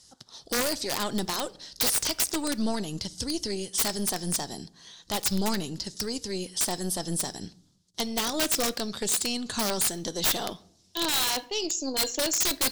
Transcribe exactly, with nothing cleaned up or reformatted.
Or if you're out and about, just text the word morning to three three seven seven seven. That's morning to three three seven seven seven. And now let's welcome Christine Carlson to the show. Ah, thanks, Melissa. So good